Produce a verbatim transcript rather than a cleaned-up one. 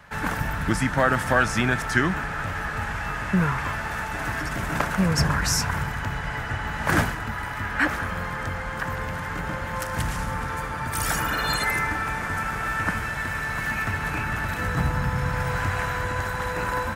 Was he part of Far Zenith too? No. He was worse.